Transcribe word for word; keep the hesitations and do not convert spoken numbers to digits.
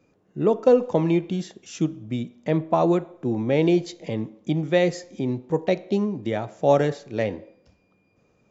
Local communities should be empowered to manage and invest in protecting their forest land.